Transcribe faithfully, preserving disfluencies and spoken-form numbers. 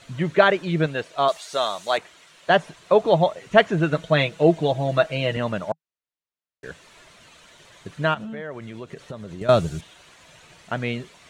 you've got to even this up some. Like, that's Oklahoma. Texas isn't playing Oklahoma, A and M, and Arkansas here. It's not mm-hmm. fair when you look at some of the others. I mean,